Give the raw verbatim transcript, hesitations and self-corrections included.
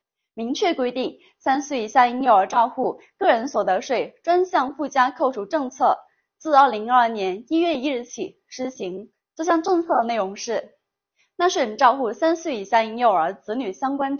明确规定三岁以下婴幼儿照护个人所得税专项附加扣除政策自二零二二年一月一日起施行。这项政策的内容是，纳税人照护三岁以下婴幼儿子女相关